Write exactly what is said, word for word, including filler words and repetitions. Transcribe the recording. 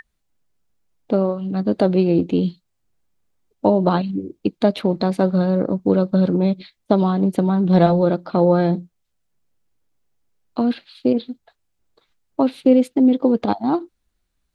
तो मैं तो तभी गई थी। ओ भाई, इतना छोटा सा घर और पूरा घर में सामान ही सामान भरा हुआ रखा हुआ है। और फिर और फिर इसने मेरे को बताया